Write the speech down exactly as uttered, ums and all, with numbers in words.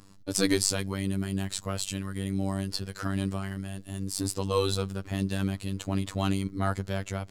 That's a good segue into my next question. We're getting more into the current environment, and since the lows of the pandemic in twenty twenty, market backdrop